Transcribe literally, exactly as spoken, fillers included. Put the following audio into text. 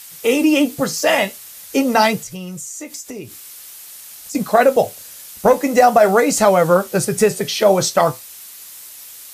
eighty-eight percent in nineteen sixty. It's incredible. Broken down by race, however, the statistics show a stark